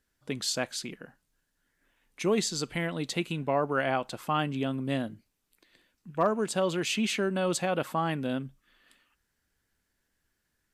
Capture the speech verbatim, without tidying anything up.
something sexier. Joyce is apparently taking Barbara out to find young men. Barbara tells her she sure knows how to find them.